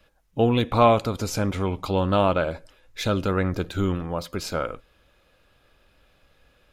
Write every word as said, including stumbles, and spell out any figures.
Only part of the central colonnade, sheltering the tomb, was preserved.